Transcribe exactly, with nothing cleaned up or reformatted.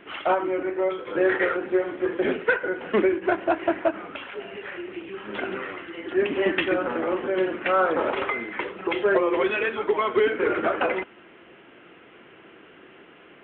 Anladık dev tanıtıyorum sesi. Hayır. Oynar en mi kupa böyle?